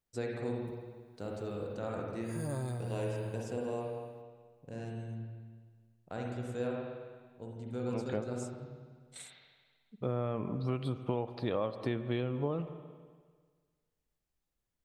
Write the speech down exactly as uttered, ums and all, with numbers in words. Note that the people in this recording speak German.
Senkung, da du da in dem Bereich ein besserer ähm, Eingriff wäre, um die Bürger zu Okay. entlasten? Ähm, würdest du auch die AfD wählen wollen?